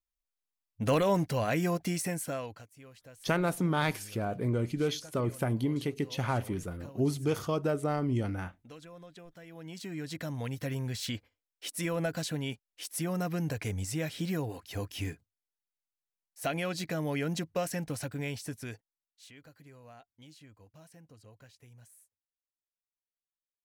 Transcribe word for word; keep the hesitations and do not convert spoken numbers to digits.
چند لحظه مکث کرد، انگار که داشت ساک سنگین میکرد که چه حرفی بزنه. عضو بخواد ازم یا نه.